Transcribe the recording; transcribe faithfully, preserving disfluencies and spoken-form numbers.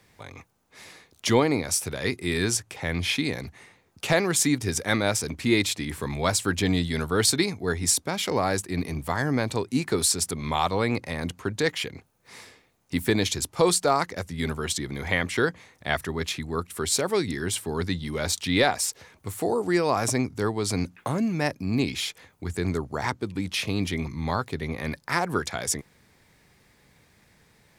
Joining us today is Ken Sheehan. Ken received his M S and P H D from West Virginia University, where he specialized in environmental ecosystem modeling and prediction. He finished his postdoc at the University of New Hampshire, after which he worked for several years for the U S G S, before realizing there was an unmet niche within the rapidly changing marketing and advertising.